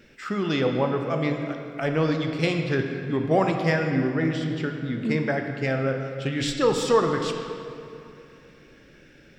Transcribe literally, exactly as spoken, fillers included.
Truly a wonderful, I mean, I know that you came to, you were born in Canada, you were raised in Turkey, you came back to Canada, so you're still sort of, exp-